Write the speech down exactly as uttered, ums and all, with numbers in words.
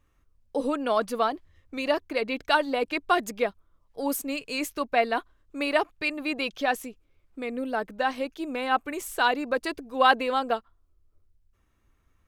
ਉਹ ਨੌਜਵਾਨ ਮੇਰਾ ਕ੍ਰੈਡਿਟ ਕਾਰਡ ਲੈ ਕੇ ਭੱਜ ਗਿਆ। ਉਸ ਨੇ ਇਸ ਤੋਂ ਪਹਿਲਾਂ ਮੇਰਾ ਪਿਨ ਵੀ ਦੇਖਿਆ ਸੀ। ਮੈਨੂੰ ਲੱਗਦਾ ਹੈ ਕੀ ਮੈਂ ਆਪਣੀ ਸਾਰੀ ਬੱਚਤ ਗੁਆ ਦੇਵਾਂਗਾ।